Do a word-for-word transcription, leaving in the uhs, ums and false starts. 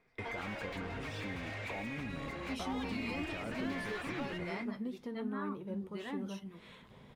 काम करना है कि कॉमन में nicht in der neuen Eventbroschüre